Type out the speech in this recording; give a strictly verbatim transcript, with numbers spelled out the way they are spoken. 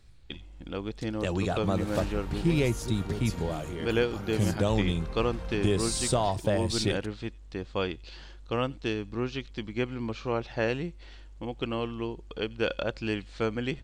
that we got motherfucking P H D people out here condoning this soft ass shit. كرنت بروجكت بيجيب لي المشروع الحالي، ممكن اقول له ابدأ قتل الفاميلي